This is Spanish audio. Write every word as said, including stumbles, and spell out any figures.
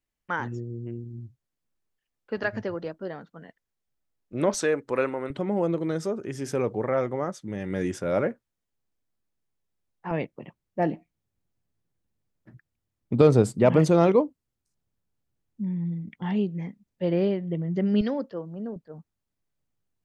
Más. Mm, ¿Qué otra categoría podríamos poner? no sé, por el momento vamos jugando con eso y si se le ocurre algo más, me, me dice, dale. A ver, bueno, dale. Entonces, ¿ya A pensó en ver. algo? Mm, ay, ne- esperé, deme un minuto, un minuto.